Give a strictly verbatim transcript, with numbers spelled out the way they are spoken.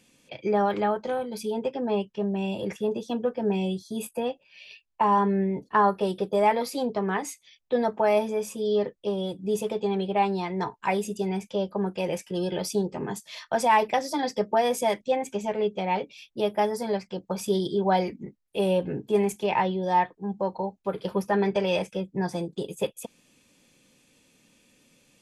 Lo, la otro, lo siguiente que me, que me, el siguiente ejemplo que me dijiste, am, ah, ok, que te da los síntomas, tú no puedes decir, eh, dice que tiene migraña, no, ahí sí tienes que como que describir los síntomas. O sea, hay casos en los que puedes ser, tienes que ser literal y hay casos en los que pues sí, igual eh, tienes que ayudar un poco porque justamente la idea es que nos enti- se,